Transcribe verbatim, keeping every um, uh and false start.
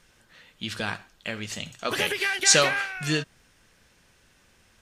You've got everything. Okay, so the